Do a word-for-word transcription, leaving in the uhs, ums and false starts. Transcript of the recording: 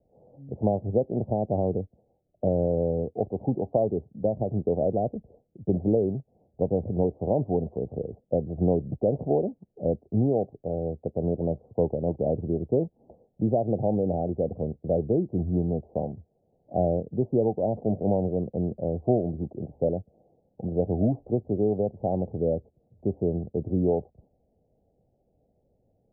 het gematigde verzet in de gaten houden. Uh, of dat goed of fout is, daar ga ik niet over uitlaten. Het punt is alleen dat er nooit verantwoording voor is geweest. Het is nooit bekend geworden. Het N I O D, uh, ik heb daar meerdere mensen gesproken en ook de eigen directeur, die zaten met handen in de haar, die zeiden gewoon, wij weten hier niks van. Uh, dus die hebben ook aangekondigd om onder een, een uh, vooronderzoek in te stellen. Om te zeggen hoe structureel werd er samengewerkt tussen het R I O D